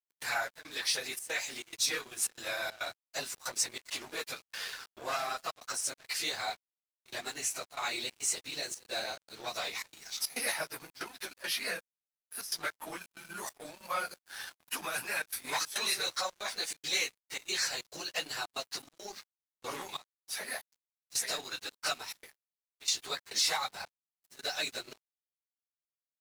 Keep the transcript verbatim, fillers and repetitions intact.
تملك شريط ساحلي يتجاوز ألف وخمسمائة كيلومتر، وطبق السمك فيها إلى من استطاع إليه سبيلا، زاد الوضع يحير. صحيح، هذا من جملة الأشياء، السمك واللحوم انتم هنا في وقت اللي نلقاو احنا في بلاد تاريخها يقول انها مطمور بالرمى. صحيح. تستورد القمح باش توكل شعبها، زاد ايضا